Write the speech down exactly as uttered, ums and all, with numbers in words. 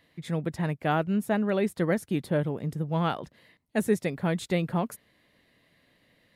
Regional Botanic Gardens and released a rescue turtle into the wild. Assistant coach Dean Cox